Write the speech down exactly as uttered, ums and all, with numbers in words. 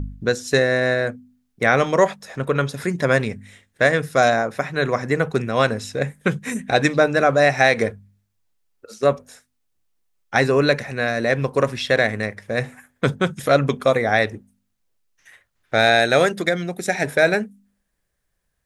بس آه، يعني لما رحت احنا كنا مسافرين تمانية، فاهم؟ ف... فاحنا لوحدنا كنا ونس، فاهم؟ قاعدين بقى بنلعب اي حاجة. بالظبط. عايز اقول لك احنا لعبنا كرة في الشارع هناك، فاهم؟ في قلب القرية عادي. فلو انتوا جاي منكم ساحل فعلا،